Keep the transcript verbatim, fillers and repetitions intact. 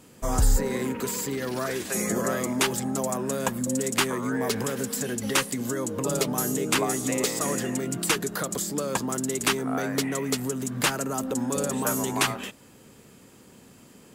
I see it, you can see it right. With other moves, you know I love you, nigga. You my brother to the death, you real blood, my nigga. You a soldier, man, you took a couple slugs, my nigga. And make me know you really got it out the mud, my nigga.